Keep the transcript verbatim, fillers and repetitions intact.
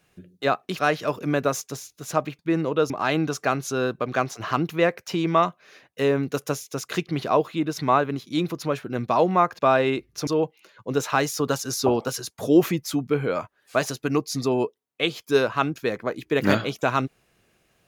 Ja, ich reiche auch immer das das das habe ich bin oder zum einen das Ganze beim ganzen Handwerkthema, ähm, das das das kriegt mich auch jedes Mal, wenn ich irgendwo zum Beispiel in 'nem Baumarkt bei zum so und das heißt so, das ist so das ist Profizubehör. Weißt du, das benutzen so echte Handwerker, weil ich bin ja kein Ja. echter Hand